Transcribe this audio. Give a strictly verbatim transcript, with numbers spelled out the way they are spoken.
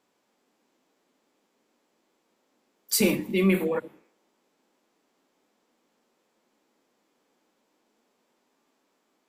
Sì, dimmi pure.